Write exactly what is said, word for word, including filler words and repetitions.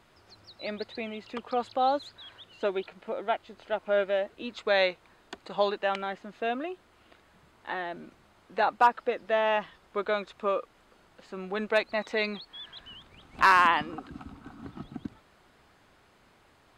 in between these two crossbars, so we can put a ratchet strap over each way to hold it down nice and firmly. Um, that back bit there, we're going to put some windbreak netting and